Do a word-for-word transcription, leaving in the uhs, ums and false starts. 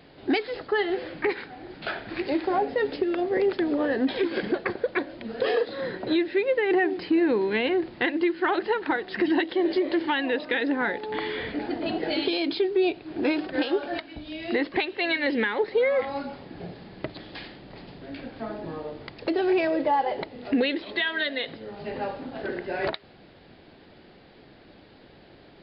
Missus Cliff, your clogs have two ovaries or one? You'd figure they'd have two, eh? And do frogs have hearts? Because I can't seem to find this guy's heart. Yeah, it should be... There's pink. This pink thing in his mouth here? It's over here, we got it. We've stolen it.